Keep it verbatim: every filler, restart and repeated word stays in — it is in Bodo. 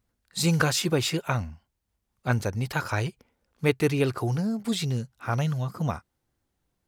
जिंगा सिबायसो आं, आनजादनि थाखाय मेटेरियेलखौनो बुजिनो हानाय नङा खोमा।